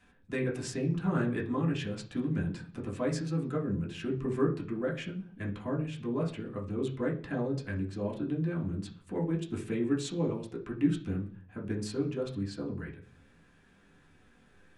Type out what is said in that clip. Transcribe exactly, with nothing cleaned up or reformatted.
They at the same time admonish us to lament that the vices of government should pervert the direction and tarnish the luster of those bright talents and exalted endowments for which the favored soils that produced them have been so justly celebrated.